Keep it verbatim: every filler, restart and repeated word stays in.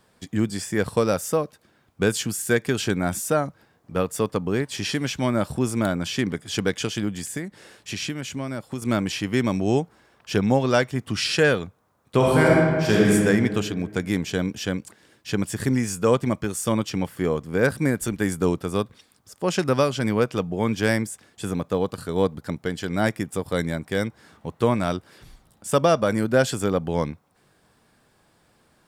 יו ג'י סי יכול לעשות, באיזשהו סקר שנעשה בארצות הברית, שישים ושמונה אחוז מהאנשים, שבהקשר של יו ג'י סי, שישים ושמונה אחוז מהמשיבים אמרו שהם more likely to share תוכן שהם מזדהים איתו של מותגים, שהם, שהם, שמצליחים להזדהות עם הפרסונות שמופיעות. ואיך מייצרים את ההזדהות הזאת? בסופו של דבר שאני רואה את לברון ג'יימס, שזה מטרות אחרות בקמפיין של נייקי, לצורך העניין, כן? או טונל, סבבה, אני יודע שזה לברון.